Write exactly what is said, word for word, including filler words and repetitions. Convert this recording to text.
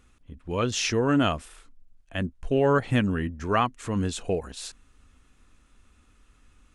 It was sure enough, and poor Henry dropped from his horse.